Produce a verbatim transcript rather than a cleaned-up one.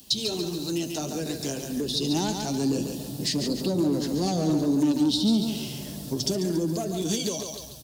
Si on venait avec le Sénat, avec le Château, le cheval, on venait d'ici pour faire le bal du rideau.